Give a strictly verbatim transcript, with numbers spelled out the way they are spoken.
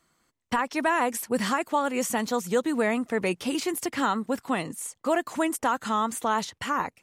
Pack your bags with high-quality essentials you'll be wearing for vacations to come with Quince. Go to quince.com slash pack